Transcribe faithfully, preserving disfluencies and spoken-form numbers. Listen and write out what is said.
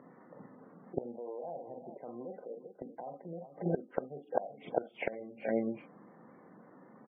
When the lead had become liquid, the alchemist drew from his pouch a strange, strange